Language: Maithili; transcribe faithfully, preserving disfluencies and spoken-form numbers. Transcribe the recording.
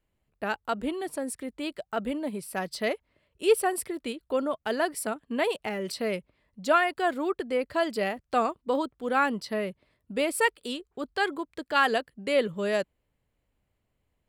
टा अभिन्न संस्कृतिक अभिन्न हिस्सा छै, ई संस्कृति कोनो अलगसँ नहि आयल छै, जँ एकर रूट देखल जाय तँ बहुत पुरान छै, बेसक ई उत्तर गुप्त कालक देल होयत।